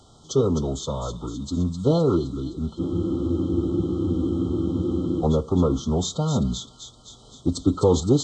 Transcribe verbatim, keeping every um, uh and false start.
Terminal sire breeds invariably include on their promotional stands. It's because this